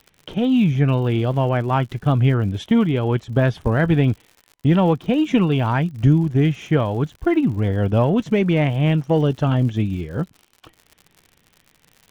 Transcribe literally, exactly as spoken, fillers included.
occasionally, although I like to come here in the studio, it's best for everything. You know, occasionally I do this show. It's pretty rare, though. It's maybe a handful of times a year.